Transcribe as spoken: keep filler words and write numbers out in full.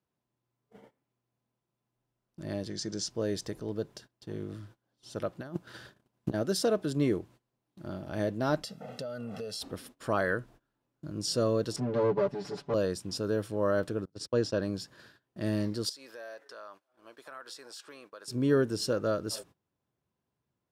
As you can see, the displays take a little bit to set up now. Now this setup is new. Uh, I had not done this prior, and so it doesn't know about these displays, and so therefore I have to go to display settings, and you'll see that um, it might be kind of hard to see on the screen, but it's mirrored this uh, the, this